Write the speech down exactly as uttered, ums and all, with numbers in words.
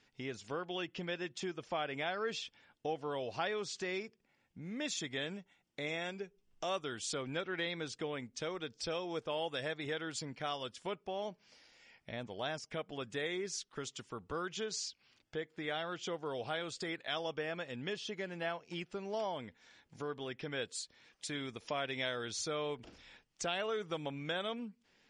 He is verbally committed to the Fighting Irish over Ohio State, Michigan, and others. So Notre Dame is going toe-to-toe with all the heavy hitters in college football. And the last couple of days, Christopher Burgess picked the Irish over Ohio State, Alabama, and Michigan, and now Ethan Long verbally commits to the Fighting Irish. So, Tyler, the momentum